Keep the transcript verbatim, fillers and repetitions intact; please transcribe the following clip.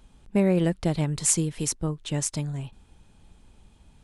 Mary looked at him to see if he spoke jestingly.